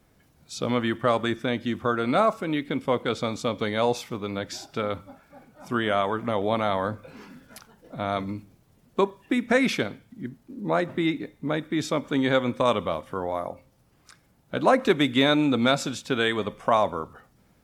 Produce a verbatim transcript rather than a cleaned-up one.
Some of you probably think you've heard enough and you can focus on something else for the next uh, three hours, no, one hour. Um, but be patient. It might be, might be something you haven't thought about for a while. I'd like to begin the message today with a proverb.